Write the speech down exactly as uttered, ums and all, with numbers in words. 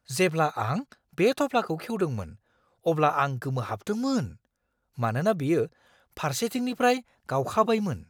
जेब्ला आं बे थफ्लाखौ खेवदोंमोन, अब्ला आं गोमोहाबदोंमोन, मानोना बेयो फारसेथिंनिफ्राय गावखाबायमोन!